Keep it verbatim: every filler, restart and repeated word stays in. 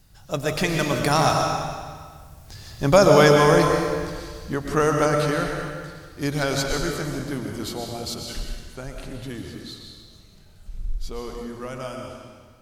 of the kingdom of God. And by the way, Lori, your prayer back here, it has everything to do with this whole message. Thank you, Jesus. So you're right on.